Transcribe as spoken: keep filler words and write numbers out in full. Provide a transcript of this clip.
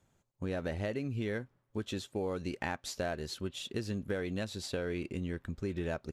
We have a heading here, which is for the app status, which isn't very necessary in your completed application.